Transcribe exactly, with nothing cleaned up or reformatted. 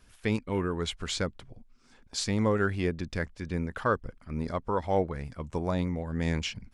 faint odor was perceptible, the same odor he had detected in the carpet on the upper hallway of the Langmore mansion.